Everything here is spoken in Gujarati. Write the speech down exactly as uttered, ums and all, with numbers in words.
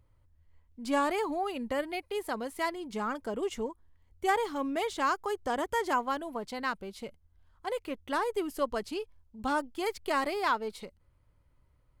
જ્યારે હું ઈન્ટરનેટની સમસ્યાની જાણ કરું છું, ત્યારે હંમેશા કોઈ તરત જ આવવાનું વચન આપે છે અને કેટલાય દિવસો પછી ભાગ્યે જ ક્યારેય આવે છે.